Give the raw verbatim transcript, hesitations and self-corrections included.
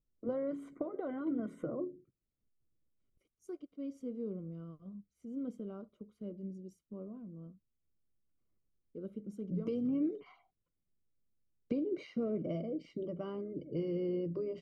Lara, sporla aran nasıl? Fitness'a gitmeyi seviyorum ya. Sizin mesela çok sevdiğiniz bir spor var mı? Ya da fitness'a gidiyor musunuz? Benim benim şöyle, şimdi ben e, bu